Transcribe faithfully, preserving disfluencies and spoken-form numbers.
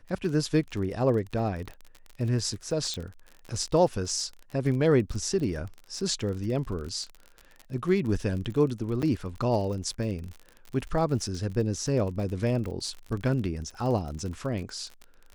After this victory Alaric died, and his successor, Astolphus, having married Placidia, sister of the emperors, agreed with them to go to the relief of Gaul and Spain, which provinces had been assailed by the Vandals, Burgundians, Alans, and Franks.